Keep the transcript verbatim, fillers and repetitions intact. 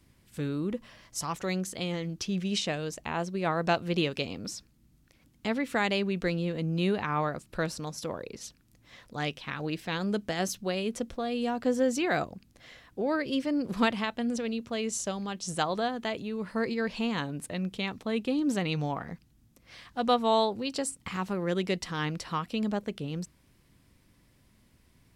food, soft drinks, and T V shows as we are about video games. Every Friday, we bring you a new hour of personal stories, like how we found the best way to play Yakuza Zero, or even what happens when you play so much Zelda that you hurt your hands and can't play games anymore. Above all, we just have a really good time talking about the games.